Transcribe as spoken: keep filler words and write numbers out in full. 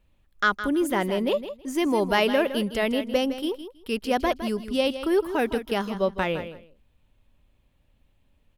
আপুনি জানেনে যে মোবাইলৰ ইণ্টাৰনেট বেংকিং কেতিয়াবা ইউ পি আই তকৈও খৰতকীয়া হ'ব পাৰে?